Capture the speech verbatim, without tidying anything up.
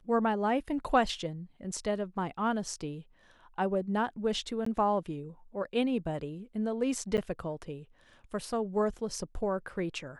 Were my life in question instead of my honesty, I would not wish to involve you or anybody in the least difficulty for so worthless a poor creature.